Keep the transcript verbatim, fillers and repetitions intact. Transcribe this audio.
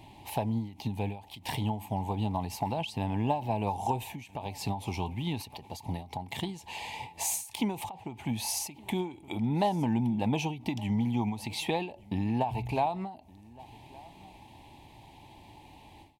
famille est une valeur qui triomphe, on le voit bien dans les sondages, c'est même la valeur refuge par excellence aujourd'hui, c'est peut-être parce qu'on est en temps de crise. Ce qui me frappe le plus, c'est que même le, la majorité du milieu homosexuel la réclame